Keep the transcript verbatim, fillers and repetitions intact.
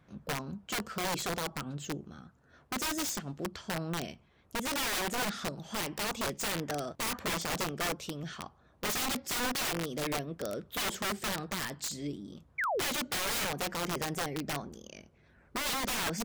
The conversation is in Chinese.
光就可以受到帮助吗？我真是想不通欸。你这个人真的很坏，高铁站的八婆小姐，你给我听好，我现在就针对你的人格做出非常大的质疑，那就不要让我在高铁站真的遇到你欸。如果遇到我是